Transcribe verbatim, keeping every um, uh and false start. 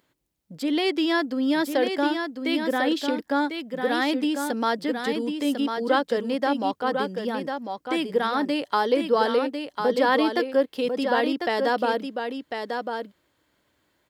जि'ले दियां दूइयां सड़कां ते ग्राईं शिड़कां ग्राएं दी समाजक जरूरतें गी पूरा करने दा मौका दिंदियां न ते ग्रांऽ दे आले दुआले बजारें तक्कर खेतीबाड़ी पैदाबार